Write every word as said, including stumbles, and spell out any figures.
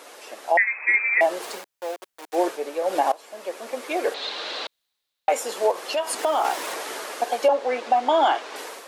All ends to control the keyboard, video, mouse from different computers. Devices work just fine, but they don't read my mind.